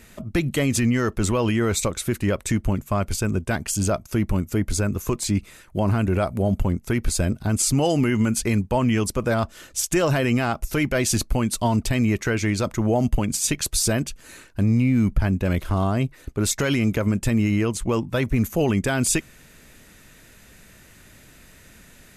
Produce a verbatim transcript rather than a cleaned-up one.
Big gains in Europe as well. The Euro Stoxx fifty up two point five percent. The DAX is up three point three percent. The F T S E one hundred up one point three percent. And small movements in bond yields, but they are still heading up. Three basis points on ten-year Treasuries up to one point six percent, a new pandemic high. But Australian government ten-year yields, well, they've been falling down six